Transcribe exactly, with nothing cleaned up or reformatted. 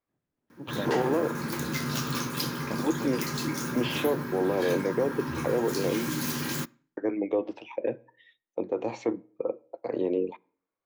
بُص يعني والله بُص مش مش شرط والله، لإن جودة الحياة و يعني حاجات من جودة الحياة، فأنت تحسب يعني